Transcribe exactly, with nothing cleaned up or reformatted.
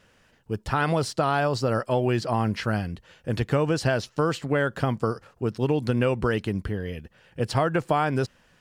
with timeless styles that are always on trend. And Tecovas has first wear comfort with little to no break-in period. It's hard to find this